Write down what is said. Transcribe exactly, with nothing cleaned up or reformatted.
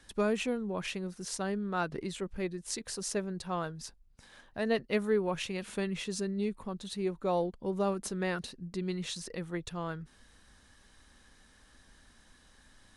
Exposure and washing of the same mud is repeated six or seven times, and at every washing it furnishes a new quantity of gold, although its amount diminishes every time.